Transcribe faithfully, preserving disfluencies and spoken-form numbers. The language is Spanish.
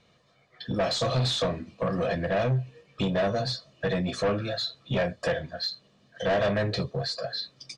Las hojas son, por lo general, pinnadas, perennifolias y alternas, raramente opuestas.